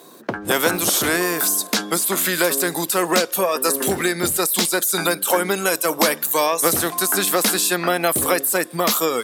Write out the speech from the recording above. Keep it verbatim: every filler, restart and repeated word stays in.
Ja, wenn du schläfst, bist du vielleicht ein guter Rapper. Das Problem ist, dass du selbst in deinen Träumen leider wack warst. Was juckt es dich, was ich in meiner Freizeit mache?